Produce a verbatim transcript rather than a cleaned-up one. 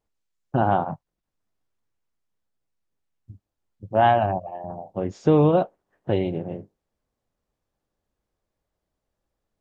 À, thực ra là hồi xưa á, thì